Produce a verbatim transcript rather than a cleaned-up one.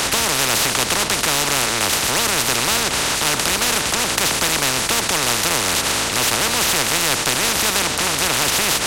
autor de la psicotrópica obra Las Flores del Mal, al primer club que experimentó con las drogas. No sabemos si aquella experiencia del club del hachís